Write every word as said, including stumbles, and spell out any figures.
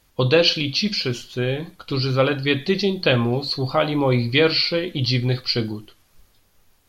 Odeszli ci wszyscy, którzy zaledwie tydzień temu słuchali moich wierszy i dziwnych przygód.